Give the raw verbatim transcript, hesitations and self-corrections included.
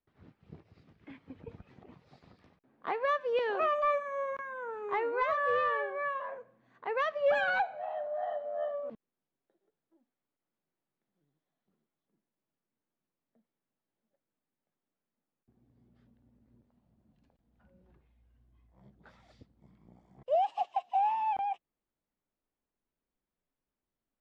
I love you. I love you. I love you.